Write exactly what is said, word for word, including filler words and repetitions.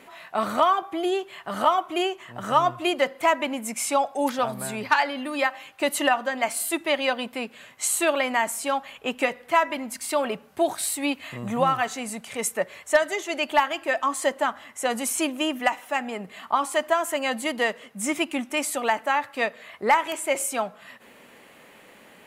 Remplis, remplis, mm-hmm. remplis de ta bénédiction aujourd'hui. Alléluia. Que tu leur donnes la supériorité sur les nations et que ta bénédiction les poursuit. Mm-hmm. Gloire à Jésus-Christ. Seigneur Dieu, je vais déclarer qu'en ce temps, Seigneur Dieu, s'ils vivent la famine, en ce temps, Seigneur Dieu, de difficultés sur la terre, que la récession,